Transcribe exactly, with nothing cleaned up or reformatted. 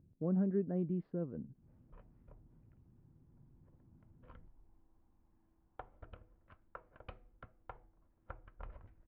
one hundred ninety-seven,